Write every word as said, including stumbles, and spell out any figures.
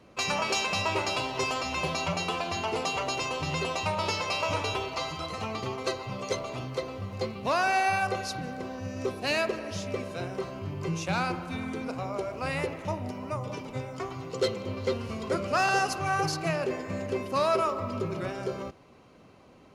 Smith, heaven she found, shot through the heartland, cold on the ground. Her clouds were scattered and thought on the ground.